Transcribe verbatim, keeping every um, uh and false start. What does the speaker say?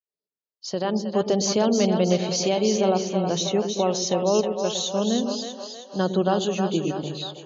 Seran potencialment beneficiaris de la Fundació qualsevol persones naturals o jurídiques.